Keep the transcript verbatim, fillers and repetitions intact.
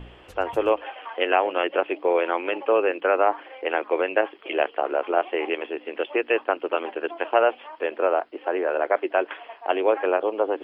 Tan solo en la uno hay tráfico en aumento de entrada en Alcobendas y Las Tablas. La seis y eme seiscientos siete están totalmente despejadas de entrada y salida de la capital, al igual que las rondas de